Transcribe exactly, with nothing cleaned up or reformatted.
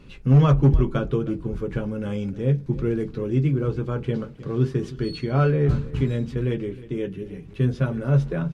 Nu numai cupru catodic, cum făceam înainte, cupru electrolitic, vreau să facem produse speciale, cine înțelege știe ce înseamnă astea.